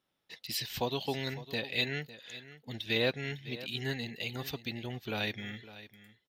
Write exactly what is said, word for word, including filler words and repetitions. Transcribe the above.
diese Forderungen der N und werden mit ihnen in enger Verbindung bleiben.